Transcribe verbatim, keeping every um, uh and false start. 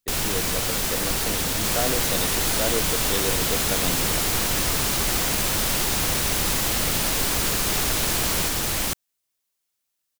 L'obiettivo della trasformazione digitale sia necessario procedere in questa maniera.